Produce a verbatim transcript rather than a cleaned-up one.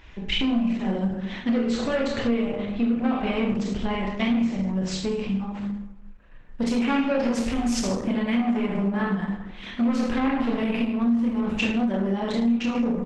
a puny fellow, and it was quite clear he would not be able to play at anything worth speaking of. But he handled his pencil in an enviable manner, and was apparently making one thing after another without any trouble.